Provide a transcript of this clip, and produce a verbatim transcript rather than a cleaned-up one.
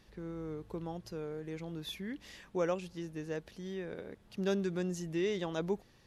que commentent les gens dessus. Ou alors j'utilise des applis qui me donnent de bonnes idées, et il y en a beaucoup.